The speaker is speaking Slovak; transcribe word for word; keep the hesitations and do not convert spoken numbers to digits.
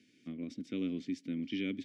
a vlastne celého systému. Čiže aby